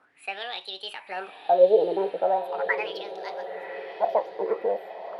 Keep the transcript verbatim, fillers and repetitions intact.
Several activities are planned for using in advance to cover and partner lecturers to learn workshops and activities.